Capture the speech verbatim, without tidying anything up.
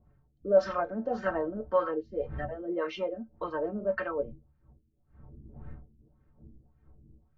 Les regletes de vela poden ser de vela lleugera o de vela de creuer.